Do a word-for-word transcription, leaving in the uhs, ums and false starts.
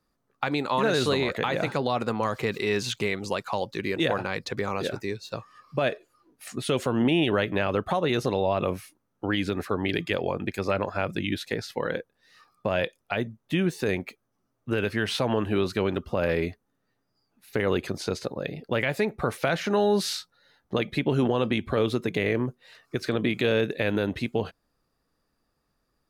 I mean, honestly, market, I yeah. think a lot of the market is games like Call of Duty and yeah. Fortnite, to be honest yeah. with you. So, but so for me right now, there probably isn't a lot of reason for me to get one because I don't have the use case for it. But I do think that if you're someone who is going to play fairly consistently, like I think professionals, like people who want to be pros at the game, it's going to be good. And then people